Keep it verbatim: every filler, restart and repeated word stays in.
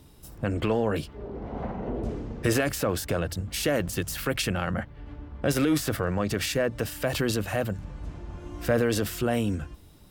and glory. His exoskeleton sheds its friction armour, as Lucifer might have shed the fetters of heaven, feathers of flame,